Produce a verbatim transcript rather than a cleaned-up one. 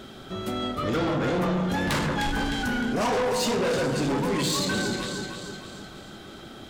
没用吗？没用吗？那我现在向这个律师